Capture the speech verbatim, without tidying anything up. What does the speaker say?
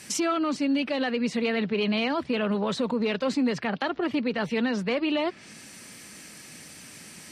Nos indica en la divisoria del Pirineo, cielo nuboso cubierto sin descartar precipitaciones débiles.